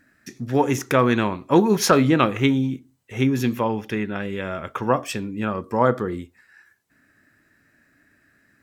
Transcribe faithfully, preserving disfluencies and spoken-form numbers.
what is going on? Oh, also, you know, he he was involved in a, uh, a corruption, you know, a bribery